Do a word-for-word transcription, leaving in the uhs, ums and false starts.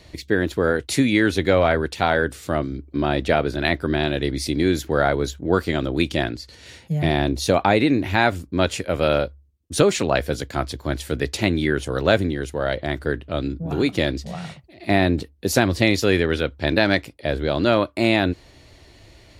experience where two years ago I retired from my job as an anchorman at A B C News, where I was working on the weekends. Yeah. And so I didn't have much of a social life as a consequence for the ten years or eleven years where I anchored on wow. the weekends. Wow. And simultaneously, there was a pandemic, as we all know, and